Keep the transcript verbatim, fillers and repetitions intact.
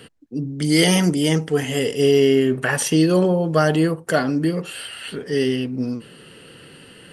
Bien, bien, pues eh, eh, ha sido varios cambios. eh,